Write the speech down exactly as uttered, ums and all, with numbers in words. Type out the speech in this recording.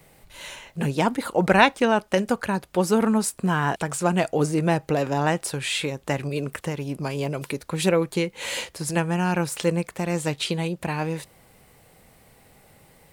No já bych obrátila tentokrát pozornost na takzvané ozimé plevele, což je termín, který mají jenom kytkožrouti, to znamená rostliny, které začínají právě v